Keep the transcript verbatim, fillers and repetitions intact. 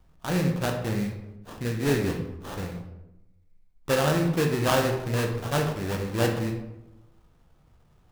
I am Captain Silverium saying, but I still desire to know precisely what has led you